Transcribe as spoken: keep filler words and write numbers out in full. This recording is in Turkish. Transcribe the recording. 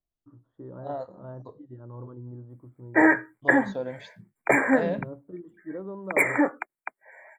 Şey Ha, hayat, hayat do- değil ya, normal İngilizce kursuna gidiyor. doğru söylemiştin. E, Nasılmış biraz onu da anlat.